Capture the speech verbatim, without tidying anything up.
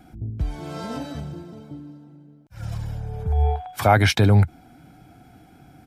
Fragestellung: